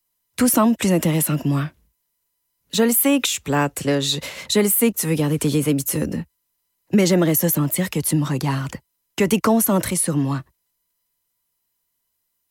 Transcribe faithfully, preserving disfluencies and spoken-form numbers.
Tout semble plus intéressant que moi. Je le sais que je suis plate, là. Je, je le sais que tu veux garder tes vieilles habitudes. Mais j'aimerais ça sentir que tu me regardes, que t'es concentré sur moi.